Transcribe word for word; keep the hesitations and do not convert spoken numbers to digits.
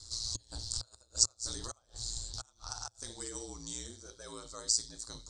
That's absolutely right. Um, I think we all knew that there were very significant